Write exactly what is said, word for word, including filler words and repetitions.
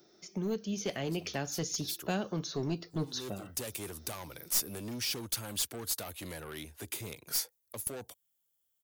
ist nur diese eine Klasse sichtbar und somit nutzbar. A decade of dominance in the new Showtime sports documentary The Kings, a four